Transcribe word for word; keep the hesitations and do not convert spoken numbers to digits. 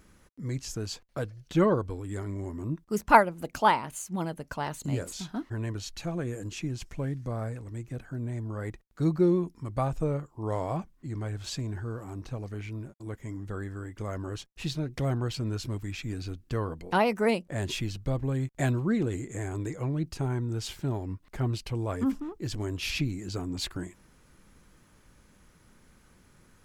meets this adorable young woman. Who's part of the class, one of the classmates. Yes. Uh-huh. Her name is Talia, and she is played by, let me get her name right, Gugu Mbatha-Raw. You might have seen her on television looking very, very glamorous. She's not glamorous in this movie. She is adorable. I agree. And she's bubbly. And really, Anne, the only time this film comes to life mm-hmm. is when she is on the screen.